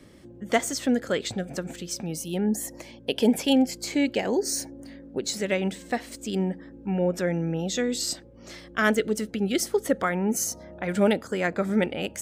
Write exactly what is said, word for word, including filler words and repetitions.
This is from the collection of Dumfries Museums. It contained two gills, which is around fifteen modern measures, and it would have been useful to Burns, ironically a government ex,